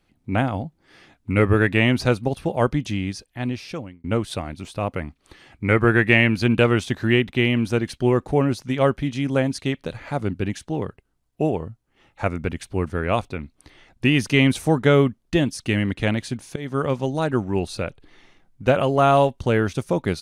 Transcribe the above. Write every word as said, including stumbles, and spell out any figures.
Now, NoBurger Games has multiple R P Gs and is showing no signs of stopping. NoBurger Games endeavors to create games that explore corners of the R P G landscape that haven't been explored, or haven't been explored very often. These games forego dense gaming mechanics in favor of a lighter rule set that allow players to focus